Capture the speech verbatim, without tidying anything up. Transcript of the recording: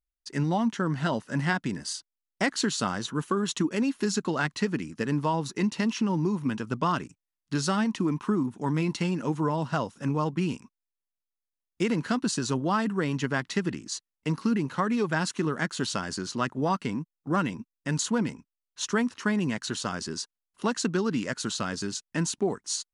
in long-term health and happiness. Exercise refers to any physical activity that involves intentional movement of the body, designed to improve or maintain overall health and well-being. It encompasses a wide range of activities, including cardiovascular exercises like walking, running, and swimming, strength training exercises, flexibility exercises, and sports.